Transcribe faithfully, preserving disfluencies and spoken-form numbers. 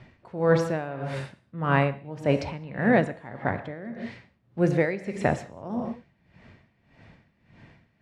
course of my, we'll say, tenure as a chiropractor was very successful.